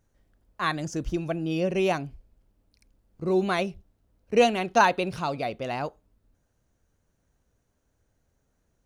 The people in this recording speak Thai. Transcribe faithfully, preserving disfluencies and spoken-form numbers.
อ่านหนังสือพิมพ์วันนี้เรียงรู้ไหมเรื่องนั้นกลายเป็นข่าวใหญ่ไปแล้ว